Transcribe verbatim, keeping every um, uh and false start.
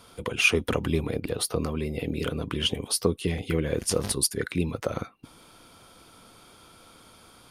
Большой проблемой для установления мира на Ближнем Востоке является отсутствие климата.